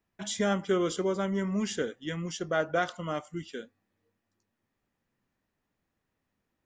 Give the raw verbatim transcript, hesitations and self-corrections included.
هرچی هم که باشه بازم یه موشه، یه موش بدبخت و مفلوکه.